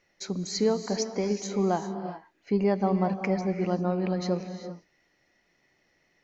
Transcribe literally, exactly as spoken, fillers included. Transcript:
Assumpció Castell Solà, filla del marquès de Vilanova i la Geltrú.